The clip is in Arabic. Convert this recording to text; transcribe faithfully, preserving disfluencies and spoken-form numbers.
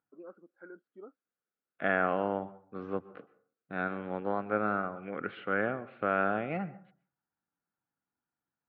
ودي اصلا كنت بتحل ام سي كيو بس. اه آه، بالظبط. يعني الموضوع عندنا مقرف شوية فيعني